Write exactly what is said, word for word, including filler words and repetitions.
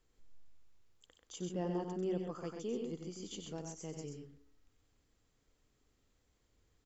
чемпионат мира по хоккею две тысячи двадцать один